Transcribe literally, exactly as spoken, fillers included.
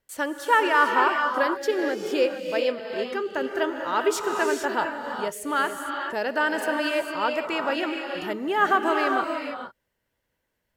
सङ्ख्यायाः क्रञ्चिङ्ग् मध्ये वयं एकं तन्त्रम् आविष्कृतवन्तः यस्मात् करदानसमये आगते वयं धन्याः भवेम।